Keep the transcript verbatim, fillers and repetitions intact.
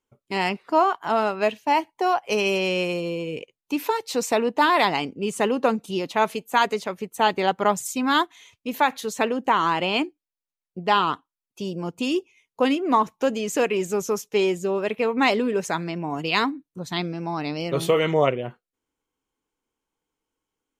Ecco, oh, perfetto. E ti faccio salutare, allora, vi saluto anch'io. Ciao Fizzate, ciao Fizzate, alla prossima. Vi faccio salutare da Timothy con il motto di sorriso sospeso, perché ormai lui lo sa a memoria. Lo sa in memoria, vero? Lo so a memoria.